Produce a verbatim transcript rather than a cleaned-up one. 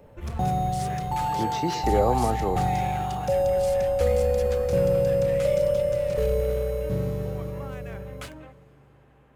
Включи сериал «Мажор».